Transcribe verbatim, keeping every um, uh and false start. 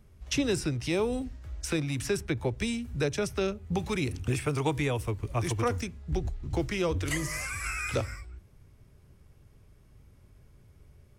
Cine sunt eu să lipsesc pe copii de această bucurie? Deci pentru copii au făcut. Deci, făcut practic, buc- copiii au trimis... da.